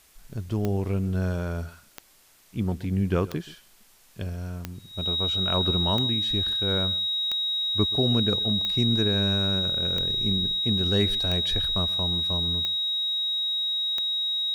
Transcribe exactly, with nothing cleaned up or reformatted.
door een, uh, iemand die nu dood is. Uh, maar dat was een oudere man die zich uh, bekommerde om kinderen uh, in, in de leeftijd zeg maar, van, van